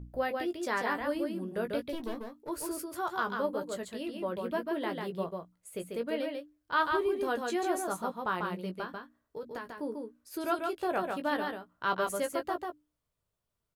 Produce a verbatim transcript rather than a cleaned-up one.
କୁଆଟି ଚାରା ହୋଇ ମୁଣ୍ଡ ଟେକିବ ଓ ସୁସ୍ଥ ଆମ୍ବ ଗଛଟିଏ ବଢ଼ିବାକୁ ଲାଗିବ, ସେତେବେଳେ ଆହୁରି ଧୈର୍ଯ୍ୟର ସହ ପାଣି ଦେବା ଓ ତାକୁ ସୁରକ୍ଷିତ ରଖିବାର ଆବଶ୍ୟକତା